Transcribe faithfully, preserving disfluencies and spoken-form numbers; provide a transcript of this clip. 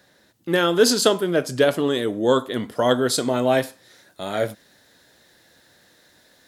Now, this is something that's definitely a work in progress in my life. Uh, I've